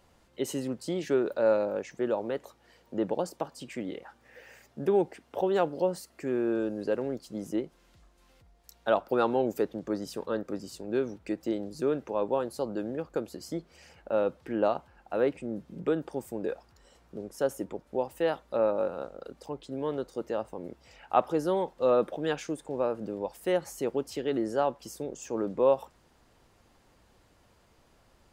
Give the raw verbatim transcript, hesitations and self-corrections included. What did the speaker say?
Et ces outils, je, euh, je vais leur mettre des brosses particulières. Donc, première brosse que nous allons utiliser. Alors, premièrement, vous faites une position un, une position deux, vous cuttez une zone pour avoir une sorte de mur comme ceci, euh, plat, avec une bonne profondeur. Donc ça, c'est pour pouvoir faire euh, tranquillement notre terraforming. À présent, euh, première chose qu'on va devoir faire, c'est retirer les arbres qui sont sur le bord